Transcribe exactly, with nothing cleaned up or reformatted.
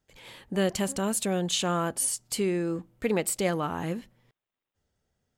the testosterone shots to pretty much stay alive.